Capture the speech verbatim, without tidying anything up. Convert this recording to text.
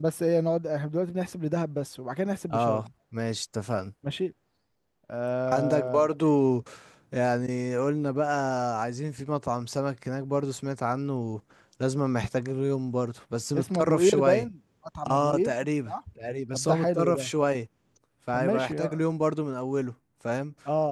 بس ايه، نقعد احنا دلوقتي بنحسب لدهب بس، وبعد كده نحسب اه لشرم. ماشي اتفقنا. ماشي. عندك آه. برضو، يعني قلنا بقى عايزين في مطعم سمك هناك برضو، سمعت عنه، لازم محتاج له يوم برضو بس اسمه ابو متطرف قير شوية. باين، مطعم ابو اه قير. تقريبا صح. تقريبا، طب بس ده هو حلو متطرف ده. شوية، طب فهيبقى ماشي. يحتاج له يوم برضو من اوله، فاهم. اه